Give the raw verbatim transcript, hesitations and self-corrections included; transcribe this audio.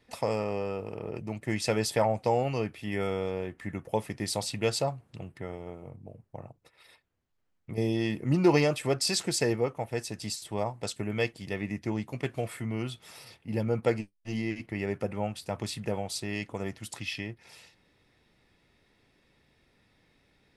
Euh, donc euh, il savait se faire entendre et puis euh, et puis le prof était sensible à ça. Donc euh, bon voilà. Mais mine de rien, tu vois, tu sais ce que ça évoque en fait cette histoire, parce que le mec, il avait des théories complètement fumeuses. Il a même pas grillé qu'il n'y avait pas de vent, que c'était impossible d'avancer, qu'on avait tous triché.